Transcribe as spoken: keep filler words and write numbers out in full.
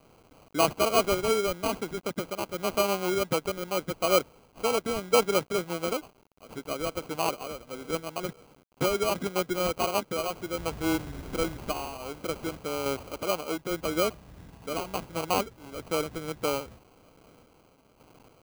Las cargas del gol de Masters y estas personas que no estaban muy bien por tener más espectadores. Solo tienen dos de los tres números. Así que habría que estimar, a ver, mediciones normales. Puede llevar cincuenta y nueve cargas, quedará siguiendo sin treinta, en trescientos, perdón, en treinta y dos. Será más normal, este es el